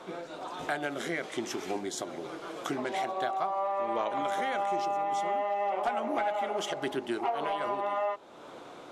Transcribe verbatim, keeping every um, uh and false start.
انا الغير كي نشوفهم يصلوا كل ما نحل طاقه الغير كي نشوفهم يصلوا قال لهم ولكن واش حبيتوا ديروا انا يهودي